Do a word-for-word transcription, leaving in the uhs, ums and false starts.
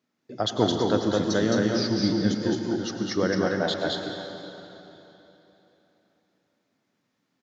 Asko gustatu zitzaion Zubi estu eskutsuaren argazkia.